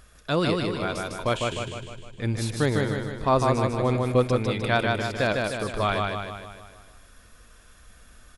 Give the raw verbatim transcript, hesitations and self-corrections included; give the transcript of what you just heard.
Elliot, you asked the question, and Springer, pausing like one foot on the academy steps, replied,